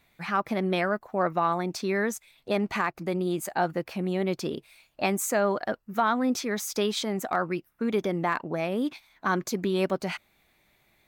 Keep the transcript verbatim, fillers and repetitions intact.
How can AmeriCorps volunteers impact the needs of the community? And so uh, volunteer stations are recruited in that way um, to be able to